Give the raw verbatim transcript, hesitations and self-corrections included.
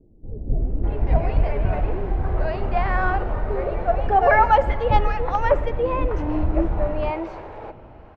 Keep going. Going down. Go, we're almost at the end. We're almost at the end. We're at the end.